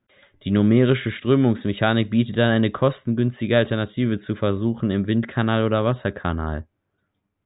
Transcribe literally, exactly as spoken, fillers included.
Die numerische Strömungsmechanik bietet dann eine kostengünstige Alternative zu Versuchen im Windkanal oder Wasserkanal.